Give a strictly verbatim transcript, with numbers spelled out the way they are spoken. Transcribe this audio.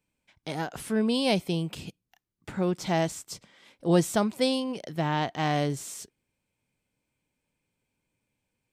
Uh, for me, I think protest was something that as